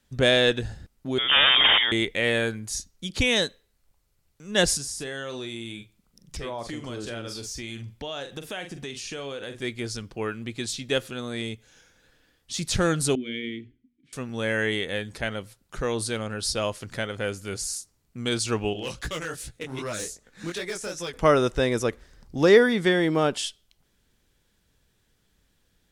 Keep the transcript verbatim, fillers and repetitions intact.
bed with and you can't necessarily take Draw too much out of the scene, but the fact that they show it, I think, is important because she definitely she turns away from Larry and kind of curls in on herself and kind of has this miserable look on her face. Right. Which I guess that's like part of the thing is like Larry very much